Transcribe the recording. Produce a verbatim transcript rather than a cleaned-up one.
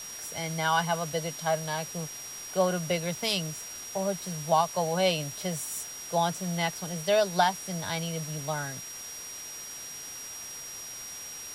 and now I have a bigger title, now I can go to bigger things, or just walk away and just go on to the next one. Is there a lesson I need to be learned?